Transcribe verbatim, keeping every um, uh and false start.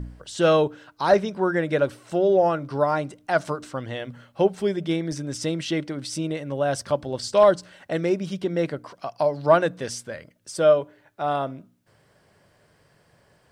So I think we're going to get a full-on grind effort from him. Hopefully the game is in the same shape that we've seen it in the last couple of starts, and maybe he can make a, a run at this thing. So um,